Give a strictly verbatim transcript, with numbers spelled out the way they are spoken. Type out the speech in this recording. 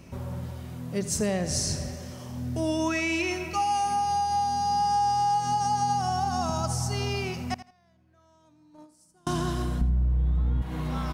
It says, Uingo si